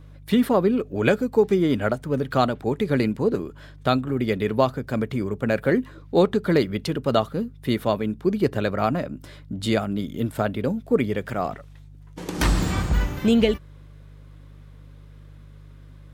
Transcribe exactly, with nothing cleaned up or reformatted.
ஃபீஃபாவில் உலகக்கோப்பையை நடத்துவதற்கான போட்டிகளின் போது தங்களுடைய நிர்வாக கமிட்டி உறுப்பினர்கள் ஓட்டுகளை விற்றிருப்பதாக ஃபீஃபாவின் புதிய தலைவரான ஜியான்னி இன்ஃபான்டினோ கூறியிருக்கிறார். நீங்கள்